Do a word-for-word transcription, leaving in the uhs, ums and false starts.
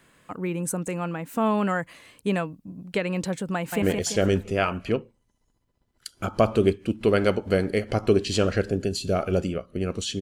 reading something on my phone or, you know, getting in touch with my family. È estremamente ampio, a patto che tutto venga, venga a patto che ci sia una certa intensità relativa, quindi una possibilità